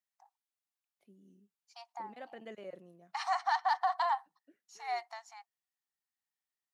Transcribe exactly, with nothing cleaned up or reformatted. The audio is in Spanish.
Sí. Sí, está Primero bien. aprende a leer, niña. Cierto, cierto.